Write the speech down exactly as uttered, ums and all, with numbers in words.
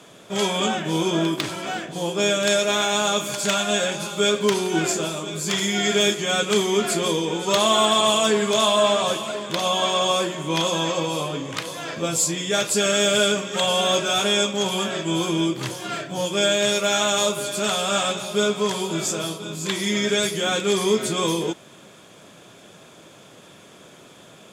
بود موقع رفتنت ببوسم زیر گلو تو، وای وای وای وای. وصیت مادرمون بود موقع رفتن ببوسم زیر گلو تو.